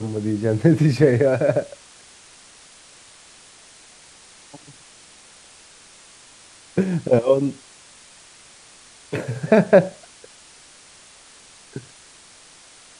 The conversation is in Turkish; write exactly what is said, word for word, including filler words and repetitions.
mı diyeceksin ne diyeceksin ya. On...